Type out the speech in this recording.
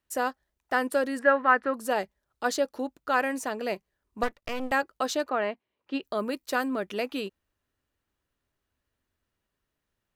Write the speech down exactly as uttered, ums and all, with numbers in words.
चा तांचो रिझव वाचोंक जाय अशें खूब कारण सांगलें बट एंडाक अशें कळ्ळें की अमीत शान म्हटलें की